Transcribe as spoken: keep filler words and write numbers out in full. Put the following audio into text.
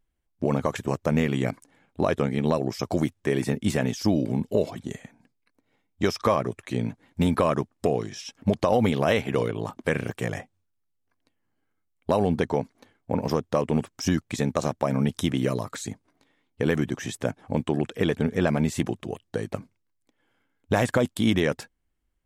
Vuonna kaksituhattaneljä laitoinkin laulussa kuvitteellisen isäni suuhun ohjeen. Jos kaadutkin, niin kaadu pois, mutta omilla ehdoilla, perkele. Laulunteko on osoittautunut psyykkisen tasapainoni kivijalaksi, ja levytyksistä on tullut eletyn elämäni sivutuotteita. Lähes kaikki ideat,